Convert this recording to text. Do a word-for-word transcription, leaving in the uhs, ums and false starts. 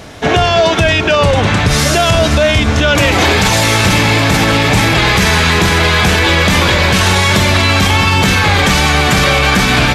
Now they know. Now they've done it.